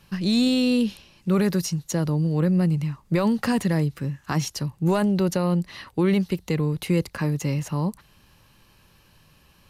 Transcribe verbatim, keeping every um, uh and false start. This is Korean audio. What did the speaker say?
이 노래도 진짜 너무 오랜만이네요. 명카 드라이브 아시죠? 무한도전 올림픽대로 듀엣 가요제에서